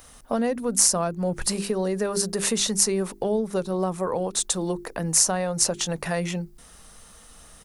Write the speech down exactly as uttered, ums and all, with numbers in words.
On Edward's side, more particularly, there was a deficiency of all that a lover ought to look and say on such an occasion.